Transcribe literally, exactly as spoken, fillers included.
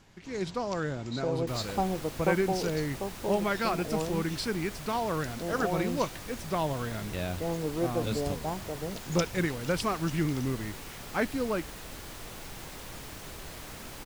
Okay, it's Dalaran, and that so was about it. Kind of but purple, I didn't say, oh my god, it's orange. a floating city. It's Dalaran. Yeah, Everybody, orange. look, it's Dalaran. Yeah. Down the river um, there, back of it. But anyway, that's not reviewing the movie. I feel like